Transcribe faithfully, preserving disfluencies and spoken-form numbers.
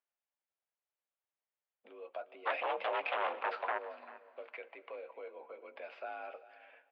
Ludopatía, gente que vuelves con cualquier tipo de juego, juegos de azar,